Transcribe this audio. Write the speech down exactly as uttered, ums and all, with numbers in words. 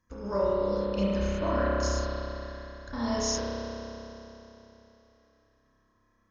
role in the forts as